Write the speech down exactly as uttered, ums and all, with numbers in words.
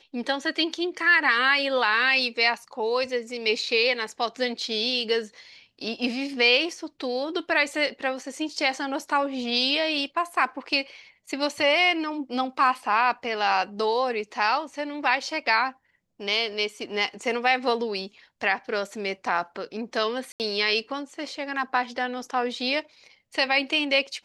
Então você tem que encarar, ir lá e ver as coisas e mexer nas fotos antigas e, e viver isso tudo para você, para você sentir essa nostalgia e passar. Porque se você não, não passar pela dor e tal, você não vai chegar, né, nesse, né, você não vai evoluir para a próxima etapa. Então, assim, aí quando você chega na parte da nostalgia, você vai entender que, tipo,